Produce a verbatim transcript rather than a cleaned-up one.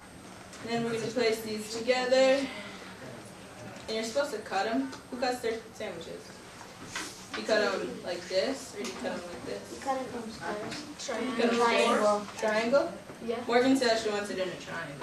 Then we're going to place these together. And you're supposed to cut them. Who cuts their sandwiches? You cut them like this, or do you cut them like this? You cut them from squares. Triangle. You cut them triangle. Triangle? Yeah. Morgan said she wants it in a triangle.